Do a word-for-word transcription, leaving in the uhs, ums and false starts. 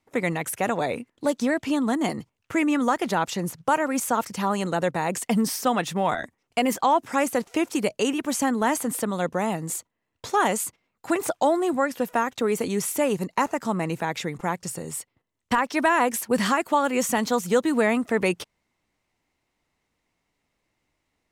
for your next getaway, like European linen, premium luggage options, buttery soft Italian leather bags, and so much more. And is all priced at fifty to eighty percent less than similar brands. Plus, Quince only works with factories that use safe and ethical manufacturing practices. Pack your bags with high-quality essentials you'll be wearing for vacation.